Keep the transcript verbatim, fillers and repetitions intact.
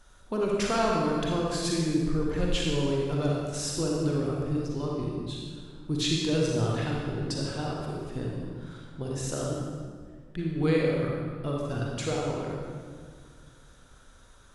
When a traveler talks to you perpetually about the splendor of his luggage, which he does not happen to have with him, my son, beware of that traveler.